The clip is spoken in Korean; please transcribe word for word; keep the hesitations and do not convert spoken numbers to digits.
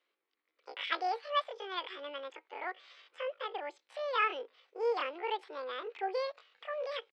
가계의 생활 수준을 가늠하는 척도로 천팔백오십칠 년 이 연구를 진행한 독일 통계학